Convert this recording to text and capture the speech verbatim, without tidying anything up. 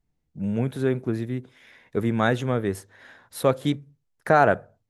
Muitos eu, inclusive, eu vi mais de uma vez. Só que, cara.